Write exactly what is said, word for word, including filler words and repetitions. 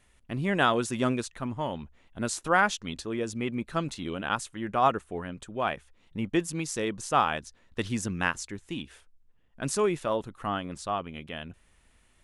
And here now is the youngest come home, and has thrashed me till he has made me come to you and ask for your daughter for him to wife, and he bids me say, besides, that he's a master thief. And so he fell to crying and sobbing again.